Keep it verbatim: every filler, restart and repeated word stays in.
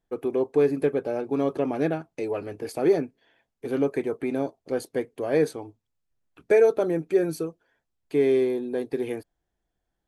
pero tú lo puedes interpretar de alguna otra manera e igualmente está bien. Eso es lo que yo opino respecto a eso. Pero también pienso que la inteligencia